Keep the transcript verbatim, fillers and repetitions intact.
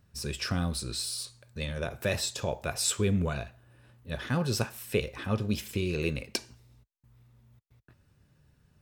It's those trousers, you know, that vest top, that swimwear. You know, how does that fit? How do we feel in it?